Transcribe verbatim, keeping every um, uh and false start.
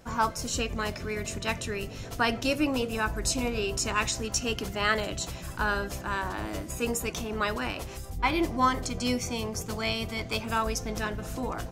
helped to shape my career trajectory by giving me the opportunity to actually take advantage of uh, things that came my way. I didn't want to do things the way that they had always been done before.